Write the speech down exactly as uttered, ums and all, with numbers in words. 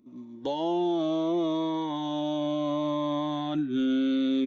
ضال